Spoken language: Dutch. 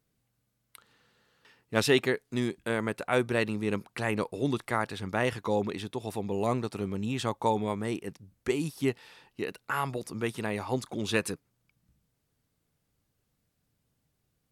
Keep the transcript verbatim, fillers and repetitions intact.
Ja, zeker nu er met de uitbreiding weer een kleine honderd kaarten zijn bijgekomen, is het toch wel van belang dat er een manier zou komen waarmee het beetje, je het aanbod een beetje naar je hand kon zetten.